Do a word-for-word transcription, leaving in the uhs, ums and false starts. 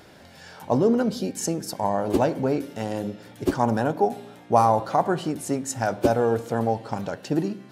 Aluminum heat sinks are lightweight and economical, while copper heat sinks have better thermal conductivity.